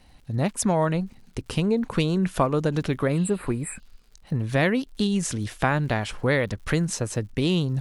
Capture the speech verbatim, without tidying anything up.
The next morning, the king and queen followed the little grains of wheat and very easily found out where the princess had been.